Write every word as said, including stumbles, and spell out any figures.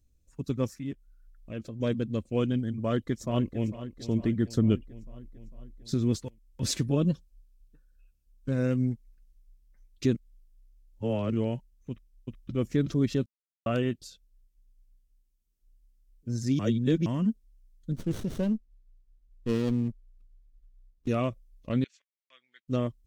Fotografie. Einfach mal mit einer Freundin in den Wald gefahren und so ein Ding gezündet. Ist das was draus geworden? Ähm, genau. Oh, ja. Fotografieren tue ich jetzt seit sieben Jahren inzwischen. Ähm, ja, angefangen mit einer